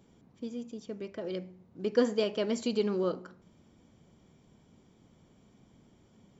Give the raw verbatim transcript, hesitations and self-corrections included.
Physics teacher break up with the because their chemistry didn't work.